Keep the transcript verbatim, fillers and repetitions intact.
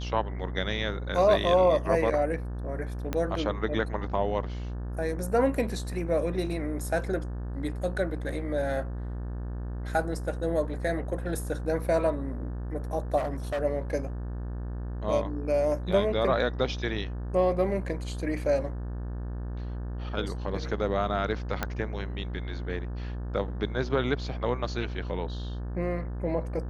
الشعب المرجانية اه زي اه ايوه، الرابر، عرفت عرفت برضه عشان رجلك ما بتأجر. تتعورش. ايوه بس ده ممكن تشتريه بقى، قولي ليه، من ساعات اللي بت- بيتأجر بتلاقيه ما حد مستخدمه قبل كده، من كتر الاستخدام فعلا متقطع ومتخرم وكده. اه فال ده يعني ده ممكن. رأيك ده اشتريه؟ اه ده ممكن تشتريه فعلا. حلو، خلاص اشتريه. كده بقى انا عرفت حاجتين مهمين بالنسبة لي. طب بالنسبة لللبس احنا قلنا صيفي خلاص. مم. وما